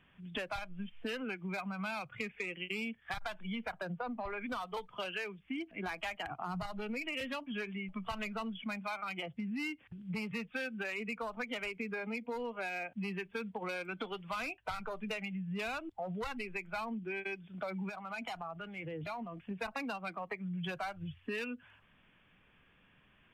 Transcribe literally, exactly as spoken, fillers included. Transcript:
budgétaire difficile, le gouvernement a préféré rapatrier certaines sommes. On l'a vu dans d'autres projets aussi. Et la C A Q a abandonné les régions. Puis je, je peux prendre l'exemple du chemin de fer en Gaspésie, des études et des contrats qui avaient été donnés pour euh, des études pour le, l'autoroute vingt dans le comté d'Amélie-Dionne. On voit des exemples de, d'un gouvernement qui abandonne les régions. Donc, c'est certain que dans un contexte budgétaire difficile,